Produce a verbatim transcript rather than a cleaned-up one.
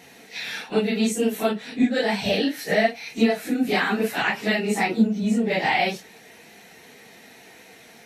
Und wir wissen von über der Hälfte, die nach fünf Jahren befragt werden, die sagen, in diesem Bereich